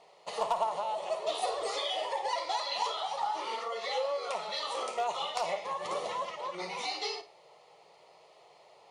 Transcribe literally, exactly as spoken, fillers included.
¿Me entienden?